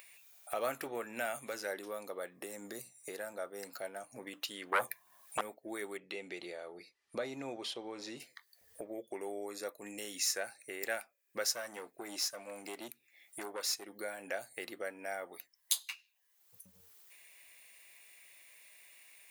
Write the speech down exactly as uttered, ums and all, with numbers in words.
Abantu bonna bazaalibwa nga baddembe era nga benkana mu bitiibwa n'okuweebwa eddembe lyabwe. Balina obusobozi obw'okulowooza ku nneeyisa era basaanye okweyisa mu ngeri y'obwasseruganda eri bannaabwe.